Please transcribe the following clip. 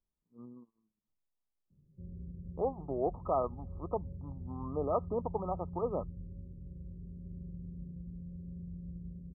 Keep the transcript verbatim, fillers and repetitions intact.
Hum. Ô, louco, cara. Fruta, melhor tempo pra combinar essas coisas.